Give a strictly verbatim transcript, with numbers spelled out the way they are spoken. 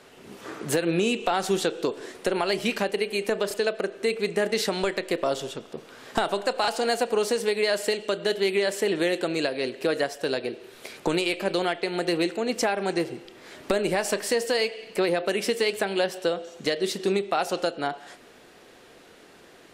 जर मी पास होऊ शकतो तर मला ही खात्री की इथे बसलेला प्रत्येक विद्यार्थी शंभर टक्के पास होऊ शकतो. हां, फक्त पास होण्याचा प्रोसेस वेगळी असेल, पद्धत वेगळी असेल, वेळ कमी लागेल किंवा जास्त लागेल. कोणी एका दोन अटेम्प्टमध्ये होईल, कोणी चारमध्ये होईल. पण ह्या सक्सेसचं एक किंवा ह्या परीक्षेचं एक चांगलं असतं, ज्या दिवशी तुम्ही पास होतात ना